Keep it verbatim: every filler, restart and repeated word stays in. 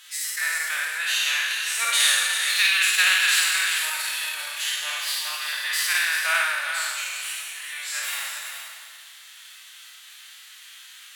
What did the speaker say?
Eksperymentalne na